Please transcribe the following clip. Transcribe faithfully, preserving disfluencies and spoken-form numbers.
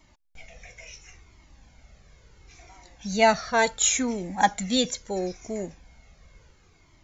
я хочу ответь пауку